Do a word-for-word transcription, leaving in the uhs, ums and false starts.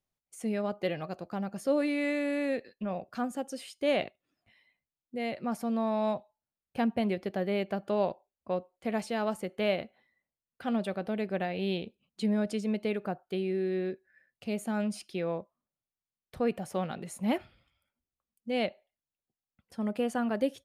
吸い終わってるのかとか、なんかそういうのを観察して、で、ま、そのキャンペーンで言ってたデータと、こう照らし合わせて、彼女がどれぐらい寿命を縮めているかっていう計算式を解いたそうなんですね。で、その計算ができ